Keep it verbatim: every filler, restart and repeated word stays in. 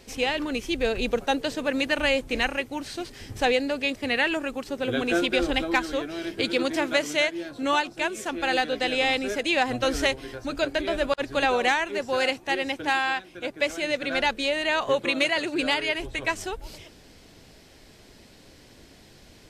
del municipio y por tanto eso permite redestinar recursos sabiendo que en general los recursos de los municipios son escasos y que muchas veces no alcanzan para la totalidad de iniciativas. Entonces muy contentos de poder colaborar, de poder estar en esta especie de primera piedra o primera luminaria en este caso.